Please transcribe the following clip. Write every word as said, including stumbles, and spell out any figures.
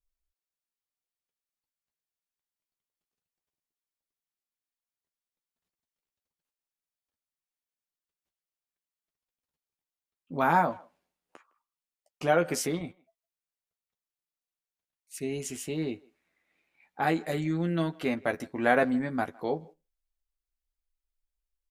Wow, claro que sí. Sí, sí, sí. Hay, hay uno que en particular a mí me marcó